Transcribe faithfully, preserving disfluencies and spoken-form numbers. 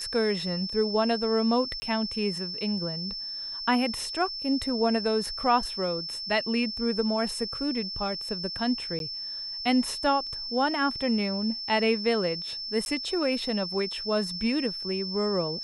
excursion through one of the remote counties of England, I had struck into one of those crossroads that lead through the more secluded parts of the country, and stopped one afternoon at a village, the situation of which was beautifully rural